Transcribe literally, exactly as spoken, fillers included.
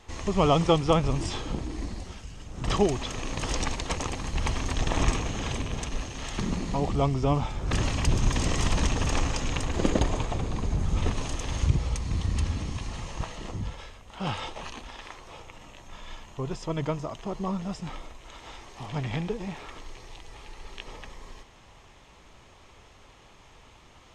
Muss mal langsam sein, sonst tot. Auch langsam. Ich wollte zwar eine ganze Abfahrt machen lassen, aber meine Hände, ey.